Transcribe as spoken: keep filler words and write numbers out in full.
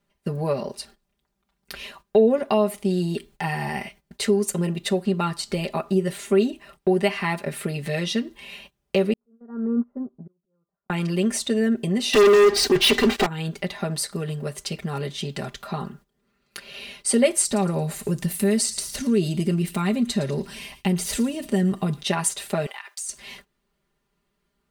the world. All of the uh, tools I'm going to be talking about today are either free or they have a free version. Everything that I mentioned, you'll find links to them in the show notes, which you can find at homeschooling with technology dot com. So let's start off with the first three. There are going to be five in total, and three of them are just phone apps.